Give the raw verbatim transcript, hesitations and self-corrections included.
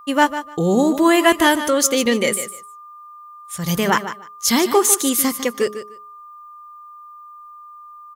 はオーボエが担当しているんです。それでは、チャイコフスキー作曲、